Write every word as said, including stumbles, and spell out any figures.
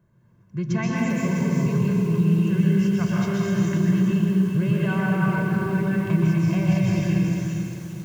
The Chinese assisted structures including radar, and air.